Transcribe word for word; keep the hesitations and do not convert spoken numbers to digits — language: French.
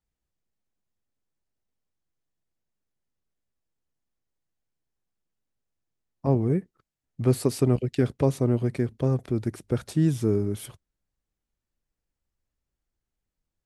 Ah ouais? Ben, ça, ça ne requiert pas, ça ne requiert pas un peu d'expertise euh, sur